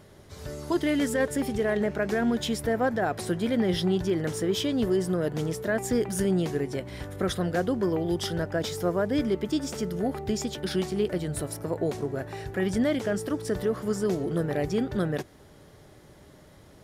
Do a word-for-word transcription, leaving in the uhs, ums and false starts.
Ход реализации федеральной программы «Чистая вода» обсудили на еженедельном совещании выездной администрации в Звенигороде. В прошлом году было улучшено качество воды для пятидесяти двух тысяч жителей Одинцовского округа. Проведена реконструкция трех вэ зэ у – номер один, номер